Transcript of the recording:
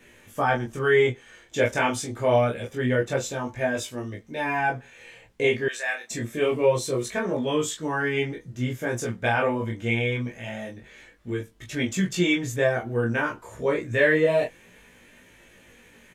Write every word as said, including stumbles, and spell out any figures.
Five and three, Jeff Thompson caught a three-yard touchdown pass from McNabb. Akers added two field goals, so it was kind of a low-scoring defensive battle of a game, and with between two teams that were not quite there yet.